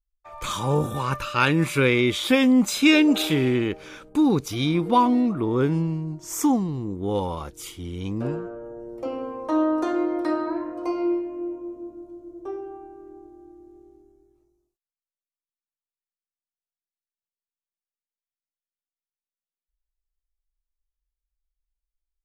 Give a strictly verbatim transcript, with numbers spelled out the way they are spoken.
桃花潭水深千尺，不及汪伦送我情。